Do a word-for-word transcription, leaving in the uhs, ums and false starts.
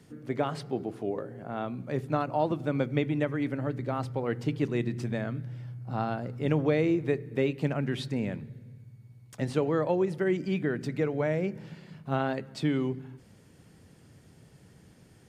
the gospel before. Um, if not all of them have maybe never even heard the gospel articulated to them uh, in a way that they can understand. And so we're always very eager to get away uh, to